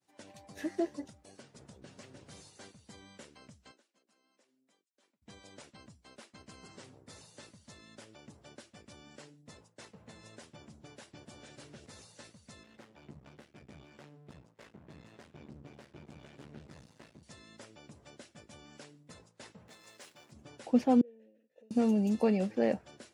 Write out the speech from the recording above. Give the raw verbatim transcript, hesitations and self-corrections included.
고삼은, 고삼은 인권이 없어요.